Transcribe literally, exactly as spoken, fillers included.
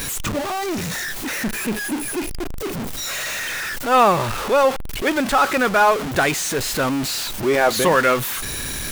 Oh, well, we've been talking about dice systems. We have been. Sort of.